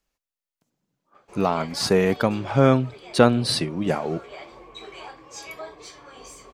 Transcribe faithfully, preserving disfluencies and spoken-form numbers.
蘭麝咁香真少有